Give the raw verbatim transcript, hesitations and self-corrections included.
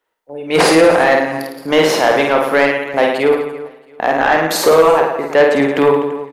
We miss you and miss having a friend like you. And I'm so happy that you too